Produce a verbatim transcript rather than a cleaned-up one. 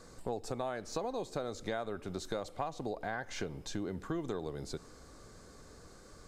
Well, tonight, some of those tenants gathered to discuss possible action to improve their living situation.